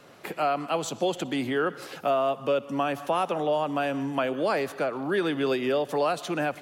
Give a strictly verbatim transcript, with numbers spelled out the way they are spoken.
Um, I was supposed to be here, uh, but my father-in-law and my, my wife got really, really ill. For the last two and a half